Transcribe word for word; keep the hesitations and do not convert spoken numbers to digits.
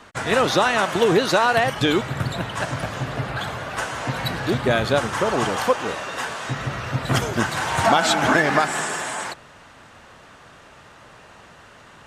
You know, Zion blew his out at Duke. Duke guys having trouble with their footwork. my, my